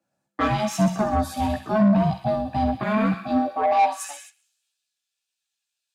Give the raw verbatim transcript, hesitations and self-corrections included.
Parece como si el conde intentara imponerse.